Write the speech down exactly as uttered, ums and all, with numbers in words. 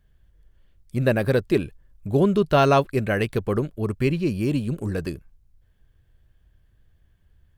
இந்த நகரத்தில் கோந்து தாலாவ் என்று அழைக்கப்படும் ஒரு பெரிய ஏரியும் உள்ளது.